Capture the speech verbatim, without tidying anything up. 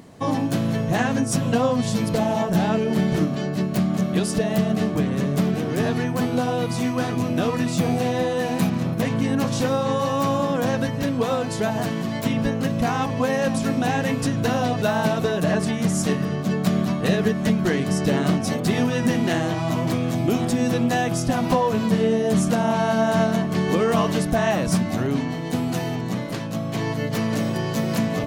Having some notions about how to improve. You're standing where everyone loves you and will notice your hair. Making sure everything works right. Keeping the cobwebs from adding to the blah. But as we said, everything breaks down, so deal with it now. Move to the next time for in this life. We're all just passing through.